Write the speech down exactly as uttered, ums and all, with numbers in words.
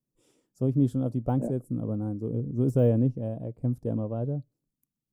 Soll ich mich schon auf die Bank ja. setzen? Aber nein, so, so ist er ja nicht. Er, er kämpft ja immer weiter.